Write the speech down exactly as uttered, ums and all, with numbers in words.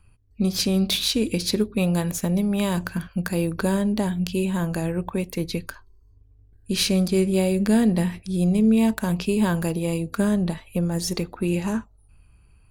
Ni kintu ki ekirikwinganisa n'emyaka nka Uganda nk'ihanga ririkwetegyeka? Ishengero rya Uganda ryine emyaka nk'ihanga rya Uganda emazire kwiha